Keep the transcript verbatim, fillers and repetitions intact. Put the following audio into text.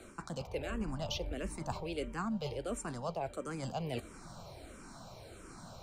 عقد اجتماع لمناقشة ملف تحويل الدعم بالإضافة لوضع قضايا الأمن